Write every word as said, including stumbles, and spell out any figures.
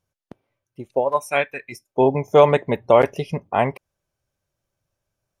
Die Vorderseite ist bogenförmig mit deutlichen eingeschnittenen